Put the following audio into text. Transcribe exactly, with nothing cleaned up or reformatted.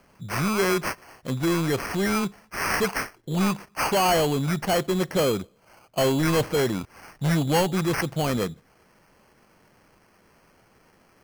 G H and getting your free six-week trial when you type in the code Alina thirty. You won't be disappointed.